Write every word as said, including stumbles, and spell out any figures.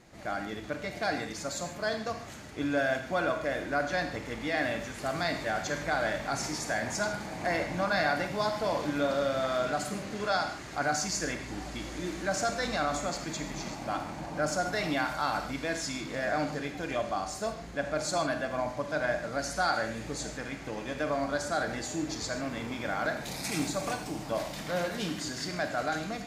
Cagliari, perché Cagliari sta soffrendo il, quello che la gente che viene giustamente a cercare assistenza e non è adeguato il, la struttura ad assistere tutti. La Sardegna ha una sua specificità, la Sardegna ha diversi, eh, ha un territorio vasto, le persone devono poter restare in questo territorio, devono restare nei sulci se non emigrare, quindi soprattutto eh, l'I N P S si mette all'anima in